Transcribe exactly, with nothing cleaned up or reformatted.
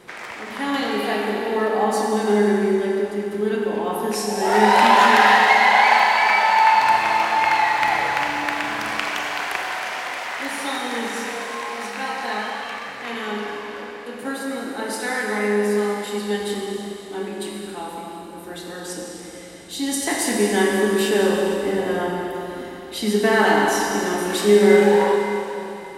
I'm counting on the fact that more awesome women are going to be elected to political office in the near future. This song is, is about that. And um, the person I started writing this song, she's mentioned, I meet you for coffee, the first verse. She just texted me tonight for the show, and um, she's a badass, you know, if there's new